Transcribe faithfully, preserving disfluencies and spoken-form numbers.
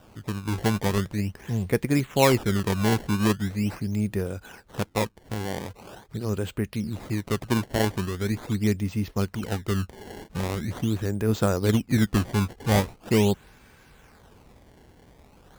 because of the home quarantine. Mm. Category four is when you got more severe disease, you need uh, support for, you know, respiratory issues. Category four is when you have very severe disease, multi-organ uh, issues, and those are very ill patients. Yeah. So,